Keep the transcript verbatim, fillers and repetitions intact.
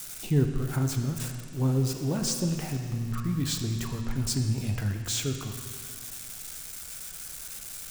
Here, per azimuth, was less than it had been previously to our passing the Antarctic Circle.